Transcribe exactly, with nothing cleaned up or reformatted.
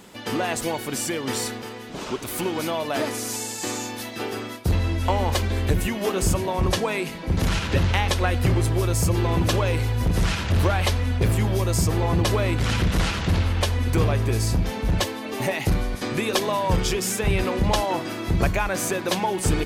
Last one for the series, with the flu and all that. Yes. Uh, if you with us along the way, then act like you was with us along the way. Right? If you with us along the way, do it like this. Heh, the law, just saying no more. Like I done said the most, and